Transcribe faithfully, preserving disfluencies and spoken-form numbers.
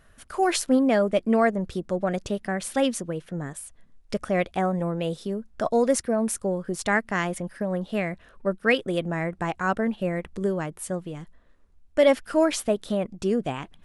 Of course we know that Northern people want to take our slaves away from us, declared Eleanor Mayhew, the oldest girl in school whose dark eyes and curling hair were greatly admired by auburn-haired, blue-eyed Sylvia. But of course they can't do that.